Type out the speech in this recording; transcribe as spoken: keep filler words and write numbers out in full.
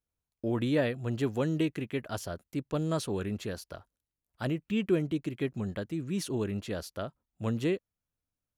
ODI. म्हणजे one day cricket आसात ती पन्नास ओव्हरींची आसता. आनी टी ट्वेंटी क्रिकेट म्हणटा ती वीस ओव्हरींची आसता, म्हणजे